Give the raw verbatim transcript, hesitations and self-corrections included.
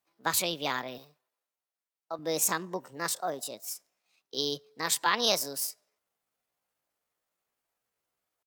waszej wiary. Oby sam Bóg, nasz Ojciec i nasz Pan Jezus